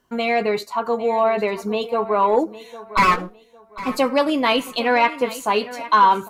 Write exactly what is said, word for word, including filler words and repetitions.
there. There's Tug of War. There's Make a Row. Um, it's a really nice interactive site um,